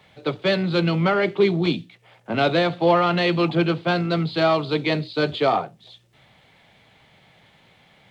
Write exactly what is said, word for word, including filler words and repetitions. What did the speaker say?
The Finns are numerically weak and are therefore unable to defend themselves against such odds.